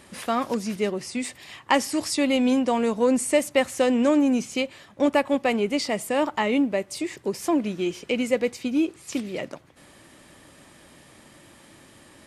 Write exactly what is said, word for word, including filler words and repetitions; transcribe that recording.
Fin aux idées reçues. À Sourcieux-les-Mines, dans le Rhône, seize personnes non initiées ont accompagné des chasseurs à une battue au sanglier. Elisabeth Philly, Sylvie Adam.